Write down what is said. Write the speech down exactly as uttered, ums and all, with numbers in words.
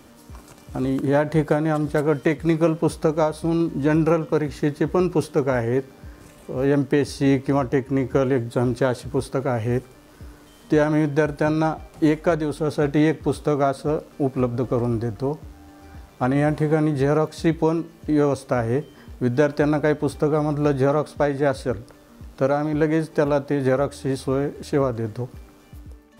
आणि या ठिकाणी आमच्याकडे टेक्निकल पुस्तकं असून जनरल परीक्षेचे पण पुस्तकं आहेत, एम पी एस सी किंवा टेक्निकल एक्झामचे अशी पुस्तकं आहेत. ते आम्ही विद्यार्थ्यांना एका दिवसासाठी एक पुस्तक असं उपलब्ध करून देतो. आणि या ठिकाणी झेरॉक्सची पण व्यवस्था आहे. विद्यार्थ्यांना काही पुस्तकामधलं झेरॉक्स पाहिजे असेल तर आम्ही लगेच त्याला ते झेरॉक्सची सोय सेवा देतो.